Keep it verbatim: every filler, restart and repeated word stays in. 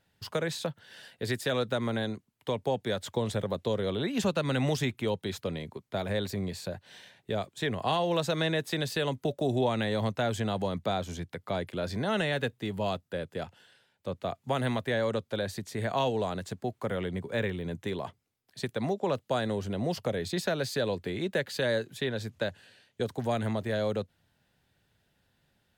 Uskarissa. Ja sitten siellä oli tämmöinen, tuolla Popiats-konservatorio, oli iso tämmöinen musiikkiopisto niin kuin täällä Helsingissä. Ja siinä on aula, sä menet sinne, siellä on pukuhuone, johon täysin avoin pääsy sitten kaikilla. Ja sinne aina jätettiin vaatteet ja tota, vanhemmat jäi odottelemaan sitten siihen aulaan, että se pukkari oli niin kuin erillinen tila. Sitten mukulat painuu sinne muskariin sisälle, siellä oltiin itekseen ja siinä sitten jotkut vanhemmat jäi odottelemaan.